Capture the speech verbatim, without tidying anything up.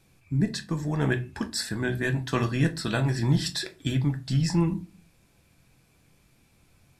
Mitbewohner mit Putzfimmel werden toleriert, solange sie nicht eben diesen